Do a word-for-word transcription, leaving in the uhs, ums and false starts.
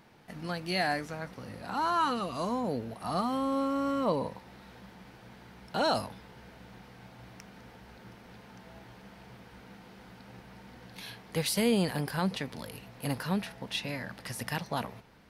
And like, yeah, exactly. Oh, oh, oh. Oh. They're sitting uncomfortably in a comfortable chair because they got a lot of